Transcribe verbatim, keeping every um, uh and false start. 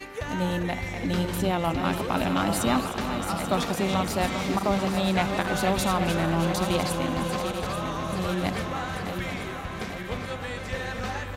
niin, niin siellä on aika paljon naisia. Koska silloin se, mä koen sen niin, että kun se osaaminen on se viestintä, niin